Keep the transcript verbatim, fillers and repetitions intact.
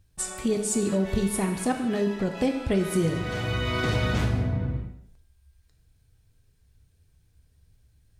ធាតុ ซี โอ พี สามสิบ នៅប្រទេសប្រេស៊ីល